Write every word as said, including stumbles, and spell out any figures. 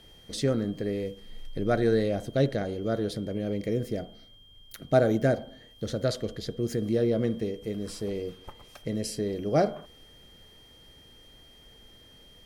conexión entre el barrio de Azucaica y el barrio de Santa María de la Benquerencia para evitar los atascos que se producen diariamente en ese, en ese lugar.